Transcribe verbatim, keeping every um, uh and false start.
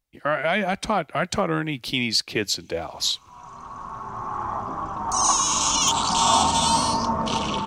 I, I taught I taught Ernie Keeney's kids in Dallas.